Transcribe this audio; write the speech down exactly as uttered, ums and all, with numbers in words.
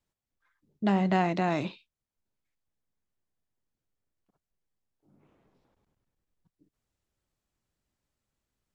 ได้ได้ได้